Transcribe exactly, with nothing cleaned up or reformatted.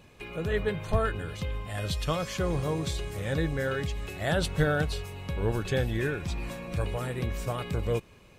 They've been partners as talk show hosts and in marriage, as parents for over ten years, providing thought-provoking